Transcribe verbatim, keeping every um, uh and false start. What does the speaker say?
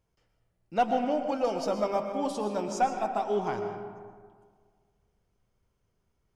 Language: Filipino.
na bumubulong sa mga puso ng sangkatauhan